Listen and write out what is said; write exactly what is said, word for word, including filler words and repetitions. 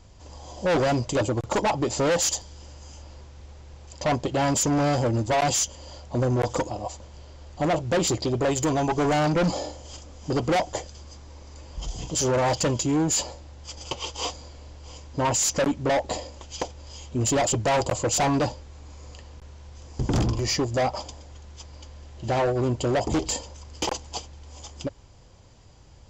All them together. We'll cut that bit first, clamp it down somewhere or in a vice, and then we'll cut that off. And that's basically the blade's done. Then we'll go around them with a block. This is what I tend to use. Nice straight block. You can see that's a belt off for a sander. And just shove that dowel in to lock it.